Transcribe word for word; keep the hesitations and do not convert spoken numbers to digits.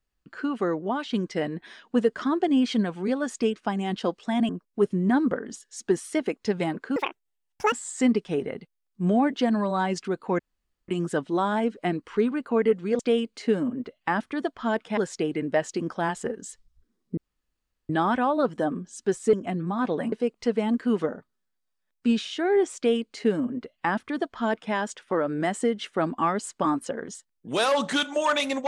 Vancouver, Washington, with a combination of real estate financial planning with numbers specific to Vancouver, plus syndicated, more generalized recordings of live and pre-recorded real estate tuned after the podcast real estate investing classes. Not all of them specific and modeling specific to Vancouver. Be sure to stay tuned after the podcast for a message from our sponsors. Well, good morning and